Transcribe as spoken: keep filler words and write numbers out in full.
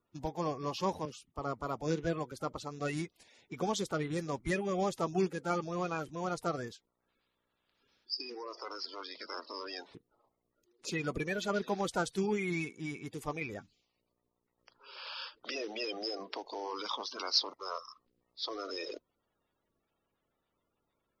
un poco lo, los ojos para, para poder ver lo que está pasando allí y cómo se está viviendo. Pierre Huevo, Estambul, ¿qué tal? Muy buenas, muy buenas tardes. Sí, buenas tardes, Rosi, ¿qué tal? ¿Todo bien? Sí, lo primero es saber cómo estás tú y, y, y tu familia. Bien, bien, bien, un poco lejos de la zona, zona de...